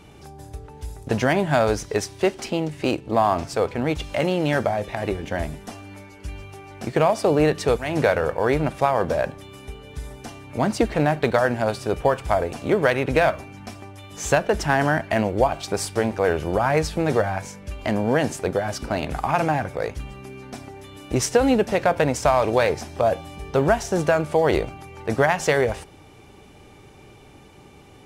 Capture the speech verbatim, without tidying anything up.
The drain hose is fifteen feet long, so it can reach any nearby patio drain. You could also lead it to a rain gutter or even a flower bed. Once you connect a garden hose to the porch potty, you're ready to go. Set the timer and watch the sprinklers rise from the grass and rinse the grass clean automatically. You still need to pick up any solid waste, but the rest is done for you. The grass area